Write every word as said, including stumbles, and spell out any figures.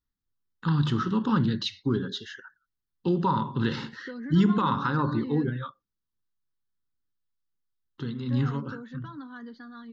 啊，九十多镑也挺贵的，其实欧镑哦不对，九十多英镑就相镑还要比当于，欧元要。对，您您说对，吧。九十嗯。镑的话就相当于